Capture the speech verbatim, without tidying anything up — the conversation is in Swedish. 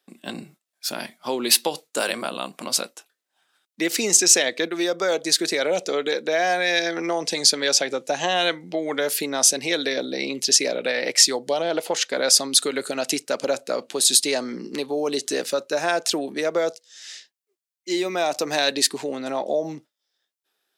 en så här holy spot däremellan på något sätt. Det finns det säkert och vi har börjat diskutera detta och det, det är någonting som vi har sagt att det här borde finnas en hel del intresserade exjobbare eller forskare som skulle kunna titta på detta på systemnivå lite, för att det här tror vi har börjat, i och med att de här diskussionerna om